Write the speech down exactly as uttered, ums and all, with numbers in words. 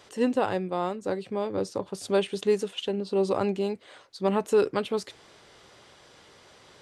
hinter einem waren, sage ich mal, weißt du, auch was zum Beispiel das Leseverständnis oder so anging. So, man hatte manchmal das